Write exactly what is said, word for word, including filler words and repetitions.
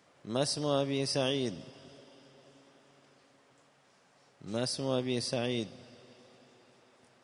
ما اسم أبي سعيد؟ ما اسم أبي سعيد؟